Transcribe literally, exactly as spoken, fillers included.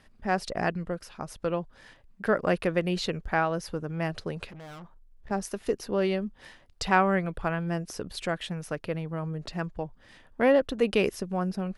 past Addenbrooke's Hospital, girt like a Venetian palace with a mantling canal, past the Fitzwilliam, towering upon immense obstructions like any Roman temple, right up to the gates of one's own